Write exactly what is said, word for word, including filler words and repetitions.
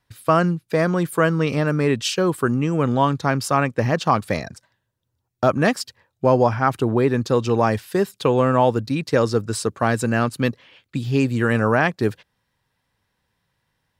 fun, family-friendly animated show for new and longtime Sonic the Hedgehog fans. Up next, while we'll have to wait until July fifth to learn all the details of the surprise announcement, Behavior Interactive